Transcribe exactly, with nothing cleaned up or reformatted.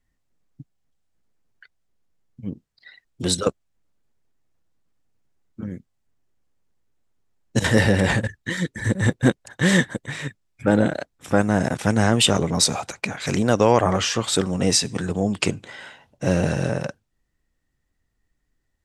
مم. بالظبط. مم. فانا فانا فانا همشي على نصيحتك، يعني خليني ادور على الشخص المناسب اللي ممكن. آه